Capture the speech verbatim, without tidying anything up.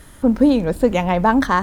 คุณผู้หญิงรู้สึกยังไงบ้างคะ